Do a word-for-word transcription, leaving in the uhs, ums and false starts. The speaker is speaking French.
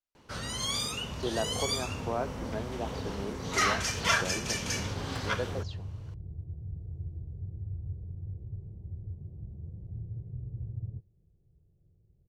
C'est la première fois que Manu Larsenet se lance dans une adaptation.